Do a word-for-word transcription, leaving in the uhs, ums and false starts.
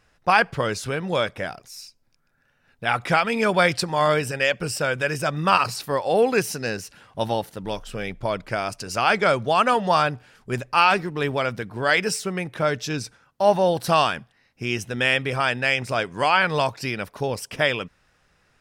by ProSwim Workouts. Now, coming your way tomorrow is an episode that is a must for all listeners of Off the Block Swimming Podcast, as I go one-on-one with arguably one of the greatest swimming coaches of all time. He is the man behind names like Ryan Lochte and, of course, Caleb.